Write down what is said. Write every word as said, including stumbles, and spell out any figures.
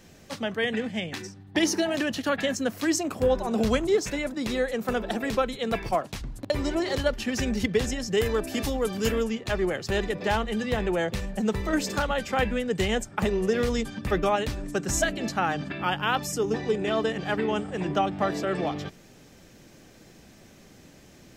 my brand new Hanes. Basically, I'm gonna do a TikTok dance in the freezing cold on the windiest day of the year in front of everybody in the park. I literally ended up choosing the busiest day where people were literally everywhere, so I had to get down into the underwear, and the first time I tried doing the dance, I literally forgot it, but the second time, I absolutely nailed it, and everyone in the dog park started watching.